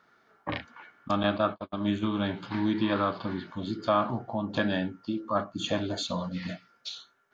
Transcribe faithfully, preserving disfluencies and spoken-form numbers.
Non è adatta alla misura in fluidi ad alta viscosità o contenenti particelle solide.